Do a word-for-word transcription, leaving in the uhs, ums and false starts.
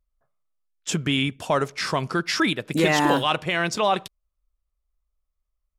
to be part of trunk or treat at the kids' yeah. school. A lot of parents and a lot of